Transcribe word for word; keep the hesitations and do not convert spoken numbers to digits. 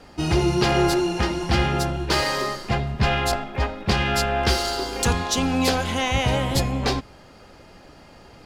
Touching your hand.